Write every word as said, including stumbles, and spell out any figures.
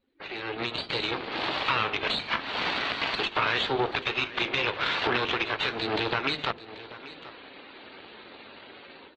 en el Ministerio a la universidad. Entonces, para eso hubo que pedir primero una autorización de endeudamiento